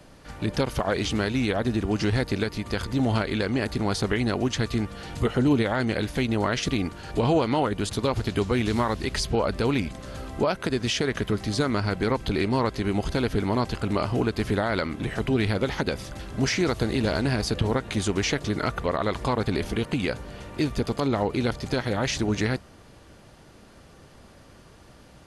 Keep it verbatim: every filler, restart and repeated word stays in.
لترفع إجمالي عدد الوجهات التي تخدمها إلى مئة وسبعين وجهة بحلول عام ألفين وعشرين، وهو موعد استضافة دبي لمعرض إكسبو الدولي. وأكدت الشركة التزامها بربط الإمارة بمختلف المناطق المأهولة في العالم لحضور هذا الحدث، مشيرة إلى أنها ستركز بشكل أكبر على القارة الإفريقية، إذ تتطلع إلى افتتاح عشر وجهات